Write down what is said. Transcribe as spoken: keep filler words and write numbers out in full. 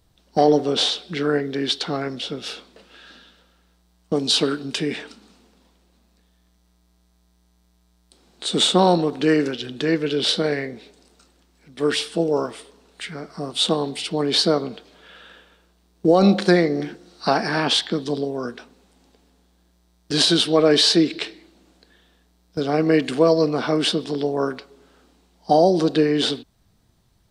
all of us during these times of uncertainty. It's a Psalm of David, and David is saying in verse four of, of Psalms twenty-seven, "One thing I ask of the Lord, this is what I seek, that I may dwell in the house of the Lord all the days of